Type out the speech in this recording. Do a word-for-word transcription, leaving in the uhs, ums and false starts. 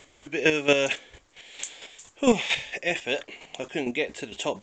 a bit of uh, oh, effort, I couldn't get to the top